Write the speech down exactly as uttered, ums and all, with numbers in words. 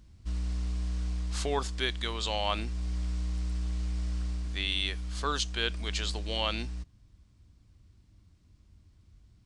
fourth bit goes on. The first bit, which is the one,